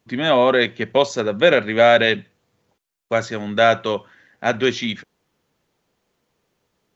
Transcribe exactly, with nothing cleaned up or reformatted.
ultime ore, che possa davvero arrivare quasi a un dato a due cifre.